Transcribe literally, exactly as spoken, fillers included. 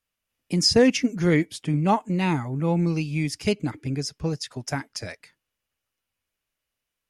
Insurgent groups do not now normally use kidnapping as a political tactic.